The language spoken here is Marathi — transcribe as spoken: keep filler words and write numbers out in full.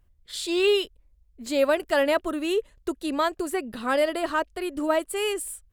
शी! जेवण करण्यापूर्वी तू किमान तुझे घाणेरडे हात तरी धुवायचेस.